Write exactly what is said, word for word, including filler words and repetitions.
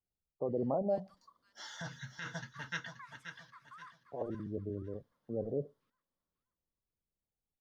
Tahu dari mana? Oh iya dulu. Iya terus?